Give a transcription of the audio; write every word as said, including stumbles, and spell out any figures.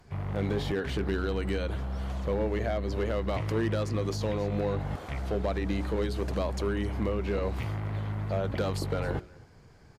and this year it should be really good. But what we have is we have about three dozen of the Soar No More full body decoys with about three Mojo uh, dove spinner.